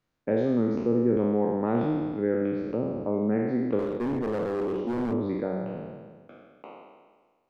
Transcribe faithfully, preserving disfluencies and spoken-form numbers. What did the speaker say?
És una història d'amor màgic realista al Mèxic dels temps de la Revolució Mexicana.